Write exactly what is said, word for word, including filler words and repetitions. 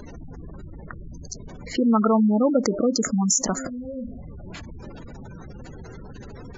Фильм «Огромные роботы против монстров».